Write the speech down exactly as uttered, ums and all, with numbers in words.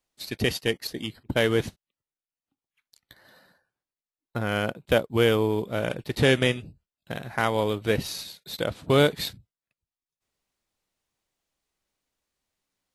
statistics that you can play with uh, that will uh, determine uh, how all of this stuff works.